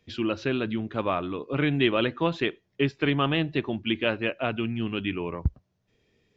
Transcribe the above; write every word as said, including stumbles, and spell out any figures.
sulla sella di un cavallo rendeva le cose estremamente complicate ad ognuno di loro.